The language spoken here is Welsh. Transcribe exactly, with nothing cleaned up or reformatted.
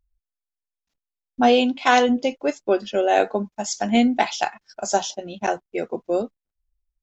Mae ein cael yn digwydd bod rhywle o gwmpas fan hyn bellach, os allwn ni helpu o gwbl.